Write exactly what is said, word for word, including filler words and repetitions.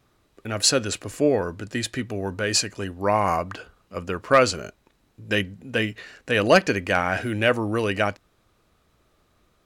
and I've said this before, but these people were basically robbed of their president. They they they elected a guy who never really got